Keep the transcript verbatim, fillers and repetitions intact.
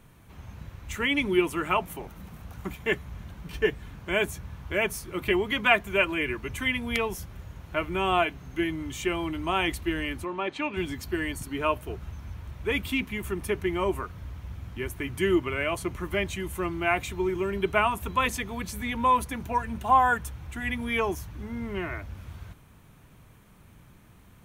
Training wheels are helpful. Okay, okay, that's, that's, okay, we'll get back to that later, but training wheels have not been shown in my experience or my children's experience to be helpful. They keep you from tipping over. Yes, they do, but they also prevent you from actually learning to balance the bicycle, which is the most important part. Training wheels. Mm.